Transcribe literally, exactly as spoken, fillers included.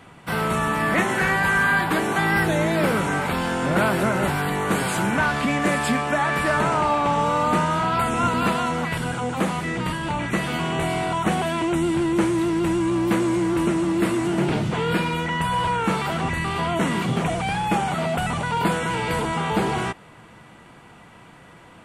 And now you're learning, uh-huh, it's knocking at your back